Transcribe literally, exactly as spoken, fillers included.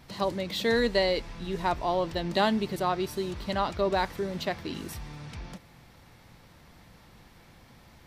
Help make sure that you have all of them done, because obviously you cannot go back through and check these.